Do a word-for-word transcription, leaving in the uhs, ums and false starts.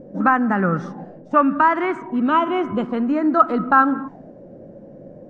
Vándalos. Son padres y madres defendiendo el pan